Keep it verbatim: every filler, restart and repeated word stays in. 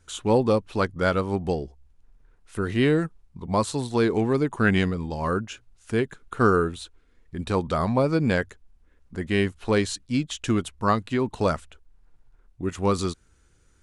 swelled up like that of a bull. For here, the muscles lay over the cranium in large, thick curves until down by the neck they gave place each to its bronchial cleft, which was as